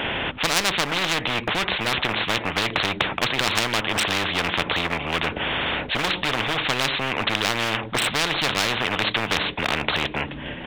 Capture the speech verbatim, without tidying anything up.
Von einer Familie, die kurz nach dem Zweiten Weltkrieg aus ihrer Heimat in Schlesien vertrieben wurde. Sie mussten ihren Hof verlassen und die lange, beschwerliche Reise in Richtung Westen antreten.